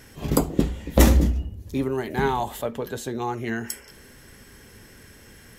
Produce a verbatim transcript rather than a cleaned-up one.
Even right now, if I put this thing on here,